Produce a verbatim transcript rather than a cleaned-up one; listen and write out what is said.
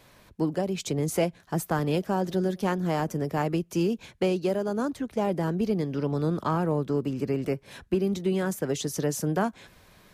Bulgar işçinin ise hastaneye kaldırılırken hayatını kaybettiği ve yaralanan Türklerden birinin durumunun ağır olduğu bildirildi. Birinci Dünya Savaşı sırasında